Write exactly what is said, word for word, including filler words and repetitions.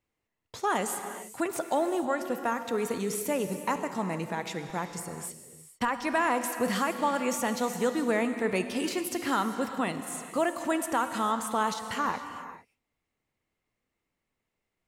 Plus, Quince only works with factories that use safe and ethical manufacturing practices. Pack your bags with high-quality essentials you'll be wearing for vacations to come with Quince. Go to quince dot com slash pack